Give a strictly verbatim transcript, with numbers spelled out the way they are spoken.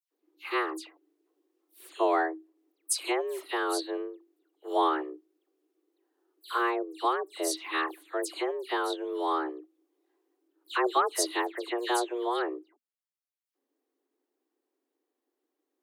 hat for ten thousand won. I bought this hat for ten thousand won. I bought this hat for ten thousand won.